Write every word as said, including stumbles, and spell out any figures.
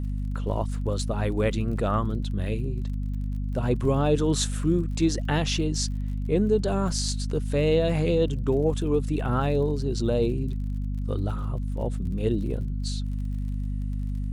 Cloth was thy wedding garment made, thy bridal's fruit is ashes, in the dust the fair-haired daughter of the isles is laid, the love of millions.